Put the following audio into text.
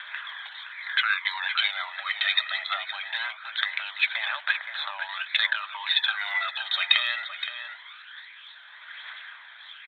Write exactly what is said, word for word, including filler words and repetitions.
Trying to do what I can to avoid taking things off like that, but sometimes you can't help it. So I'm going to take off at least ten more of those I can.